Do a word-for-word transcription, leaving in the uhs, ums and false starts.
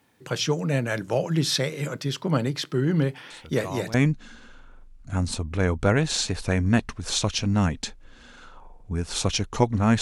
Depression er en alvorlig sag, og det skulle man ikke spøge med. Ja, ja. And so Blair Berris, if they met with such a night, with such a cognized